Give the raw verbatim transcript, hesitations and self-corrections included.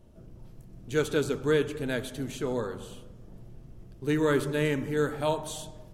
Just as a bridge connects two shores, Leroy's name here helps